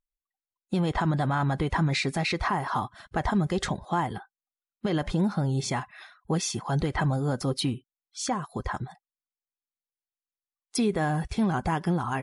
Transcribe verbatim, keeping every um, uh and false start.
因为他们的妈妈对他们实在是太好，把他们给宠坏了。为了平衡一下，我喜欢对他们恶作剧，吓唬他们。记得听老大跟老二